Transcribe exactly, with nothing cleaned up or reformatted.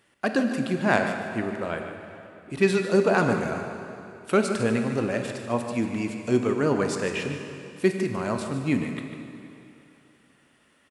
"I don't think you have," he replied. "It is at Oberammergau, first turning on the left after you leave Ober railway station, fifty miles from Munich."